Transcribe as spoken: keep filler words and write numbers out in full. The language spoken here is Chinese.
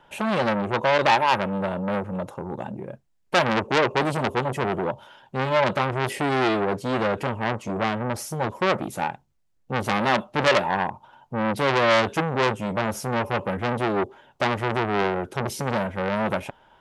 剩下的你说高楼大厦什么的，没有什么特殊感觉。但是国国际性的活动确实多，因为我当时去，我记得正好举办什么斯诺克比赛，你想那不得了啊！你这个中国举办斯诺克本身就当时就是特别新鲜的事，然后在